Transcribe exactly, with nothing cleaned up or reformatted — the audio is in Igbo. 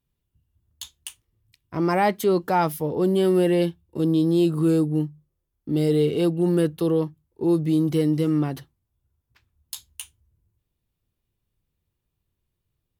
Amarachi Okafor, onye nwere onyinye ịgụ egwu, mere egwu metụrụ obi nde ndị mmadụ.